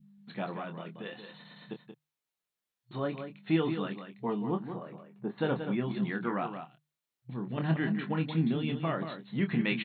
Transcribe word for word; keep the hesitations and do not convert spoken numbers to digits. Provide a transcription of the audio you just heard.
it's got to ride like this. It's like, feels like, or looks like the set of wheels in your garage. Over one hundred twenty-two million parts, you can make